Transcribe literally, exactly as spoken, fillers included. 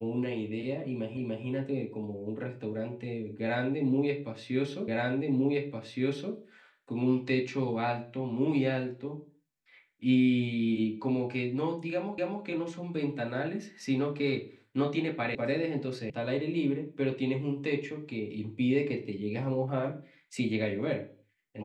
una idea, imag- imagínate como un restaurante grande, muy espacioso, grande, muy espacioso, con un techo alto, muy alto, y como que no, digamos, digamos que no son ventanales, sino que no tiene paredes, paredes, entonces está al aire libre, pero tienes un techo que impide que te llegues a mojar si llega a llover.